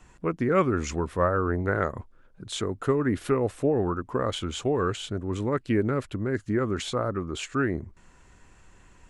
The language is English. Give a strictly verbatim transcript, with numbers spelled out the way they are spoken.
But the others were firing now, and so Cody fell forward across his horse and was lucky enough to make the other side of the stream.